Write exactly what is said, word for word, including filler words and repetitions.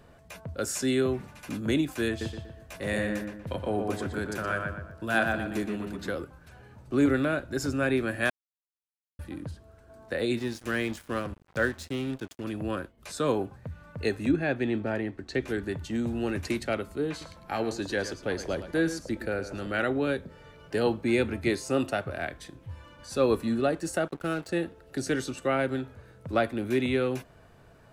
a seal, many fish, and a whole bunch of good time laughing and giggling with each other. Believe it or not, this is not even half confused. The ages range from thirteen to twenty-one. So if you have anybody in particular that you want to teach how to fish, I would suggest a place like this, because no matter what, they'll be able to get some type of action. So if you like this type of content, consider subscribing, liking the video,